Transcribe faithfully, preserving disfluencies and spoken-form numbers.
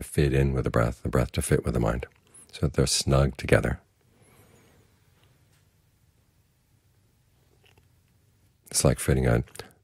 fit in with the breath, the breath to fit with the mind, so that they're snug together. It's like fitting a